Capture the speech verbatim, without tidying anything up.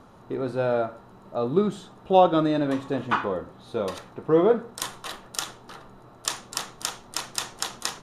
it was a, a loose plug on the end of an extension cord. So, to prove it,